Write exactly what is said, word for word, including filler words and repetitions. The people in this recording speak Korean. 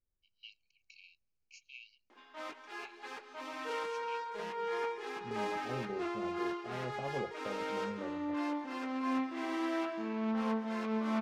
음, 아니 뭐 그냥 뭐 땅에 싸고 먹자 먹는다든가.